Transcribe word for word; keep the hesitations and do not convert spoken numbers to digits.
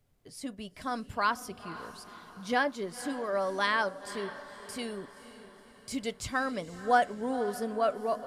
who become prosecutors, judges who are allowed to to to determine what rules and what ro